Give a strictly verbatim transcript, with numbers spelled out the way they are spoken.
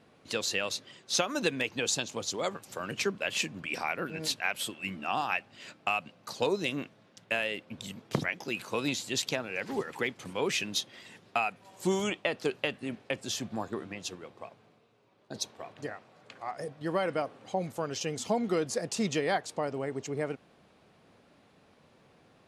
retail sales. Some of them make no sense whatsoever. Furniture, that shouldn't be hotter. Mm. That's absolutely not. Um, clothing, uh, frankly, clothing is discounted everywhere. Great promotions. Uh, food at the at the at the supermarket remains a real problem. That's a problem. Yeah, uh, you're right about home furnishings, home goods at T J X, by the way, which we haven't.